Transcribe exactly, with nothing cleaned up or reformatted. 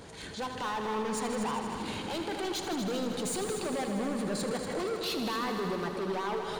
já pagam a mensalidade. É importante também que sempre que houver dúvida sobre a quantidade do material